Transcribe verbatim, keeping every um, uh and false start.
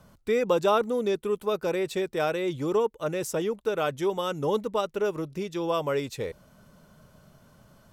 તે બજારનું નેતૃત્વ કરે છે ત્યારે યુરોપ અને સંયુક્ત રાજ્યોમાં નોંધપાત્ર વૃદ્ધિ જોવા મળી છે.